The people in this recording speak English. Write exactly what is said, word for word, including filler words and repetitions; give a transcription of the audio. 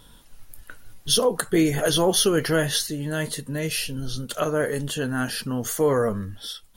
Zogby has also addressed the United Nations and other international forums.